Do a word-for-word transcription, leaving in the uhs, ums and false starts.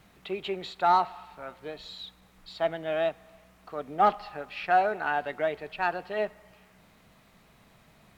The teaching staff of this seminary could not have shown either greater charity